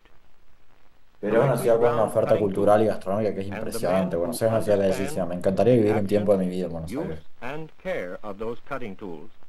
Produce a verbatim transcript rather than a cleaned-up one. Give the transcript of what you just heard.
Pero es una ciudad con una oferta cultural y gastronómica que es impresionante. Buenos Aires es una ciudad bellísima. Me encantaría vivir un tiempo de mi vida en Buenos Aires.